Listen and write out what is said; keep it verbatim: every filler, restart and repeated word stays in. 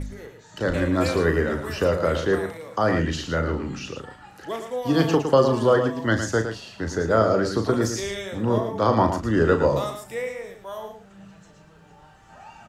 Kendilerinden sonra gelen kuşağa karşı hep aynı ilişkilerde bulunmuşlar. Yine çok fazla uzağa gitmezsek, mesela Aristoteles bunu daha mantıklı bir yere bağlı.